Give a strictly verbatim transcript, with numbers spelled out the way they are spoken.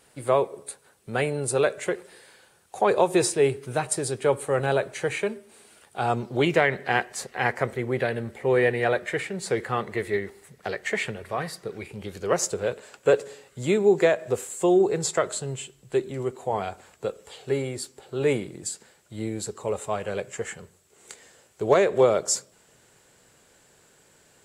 volt mains electric. Quite obviously, that is a job for an electrician. Um, we don't, at our company, we don't employ any electricians, so we can't give you electrician advice, but we can give you the rest of it. But you will get the full instructions that you require, but please, please use a qualified electrician. The way it works,